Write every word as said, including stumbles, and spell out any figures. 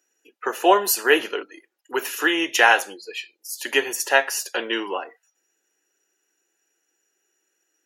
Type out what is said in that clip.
performs regularly with free jazz musicians to give his text a new life.